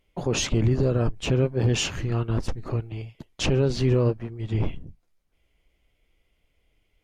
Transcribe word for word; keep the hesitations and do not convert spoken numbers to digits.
خوشگلی دارم، چرا بهش خیانت میکنی؟ چرا زیر آبی میری؟